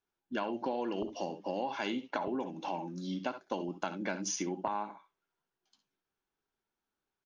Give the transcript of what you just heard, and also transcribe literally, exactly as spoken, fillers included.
有個老婆婆喺九龍塘義德道等緊小巴